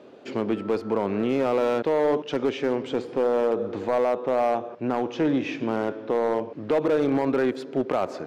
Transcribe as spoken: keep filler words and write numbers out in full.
Musimy być bezbronni, ale to, czego się przez te dwa lata nauczyliśmy, to dobrej i mądrej współpracy.